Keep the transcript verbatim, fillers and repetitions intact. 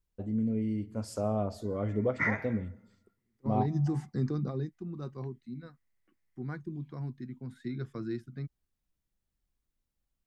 diminuir cansaço, ajudou bastante também. Então, Mas, além de tu, então, além de tu mudar tua rotina, por mais que tu mude tua rotina e consiga fazer isso, tu tem